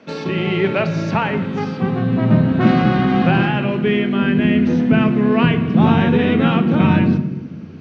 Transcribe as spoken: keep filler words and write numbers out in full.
See the sights. That'll be my name spelled right. Lighting up times.